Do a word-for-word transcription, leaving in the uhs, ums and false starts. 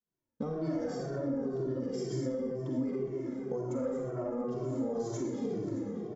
No need to spend occasional to wait or drive around looking for street food.